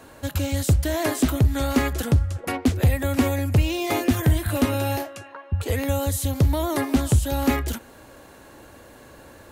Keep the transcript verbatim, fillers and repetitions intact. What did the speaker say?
Que ya estés con otro, pero no olvides lo rico, bebé, que lo hacemos nosotros.